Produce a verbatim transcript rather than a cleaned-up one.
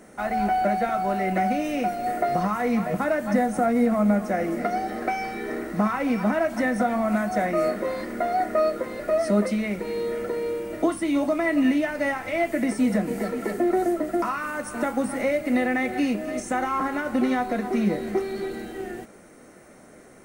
सारी प्रजा बोले नहीं, भाई भरत जैसा ही होना चाहिए, भाई भरत जैसा होना चाहिए। सोचिए, उस युग में लिया गया एक डिसीजन, आज तक उस एक निर्णय की सराहना दुनिया करती है।